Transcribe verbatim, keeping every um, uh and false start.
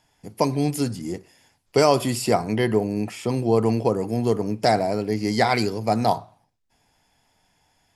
放空自己，不要去想这种生活中或者工作中带来的这些压力和烦恼。